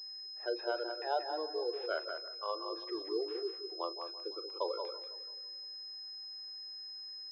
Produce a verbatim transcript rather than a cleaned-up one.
has had an admirable effect on Mister Wilfred Blunt as a poet.